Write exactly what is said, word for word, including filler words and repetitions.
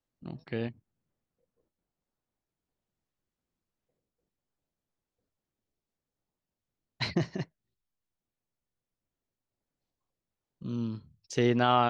Ok. Mm, sí, no,